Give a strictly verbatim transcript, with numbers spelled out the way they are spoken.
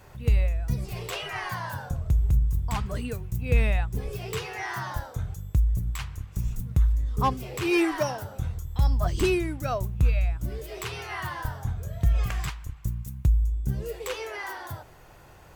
Yeah. Who's your hero? I'm the hero. Yeah. Who's your hero? I'm the hero. I'm the hero. Yeah. Who's your hero?